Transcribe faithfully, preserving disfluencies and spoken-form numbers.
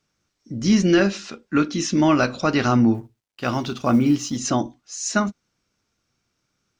dix-neuf lotissement la Croix des Rameaux, quarante-trois mille six cents Saint-Cyr